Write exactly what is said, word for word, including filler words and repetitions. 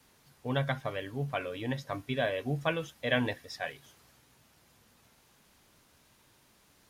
Una caza del búfalo y una estampida de búfalos eran necesarios.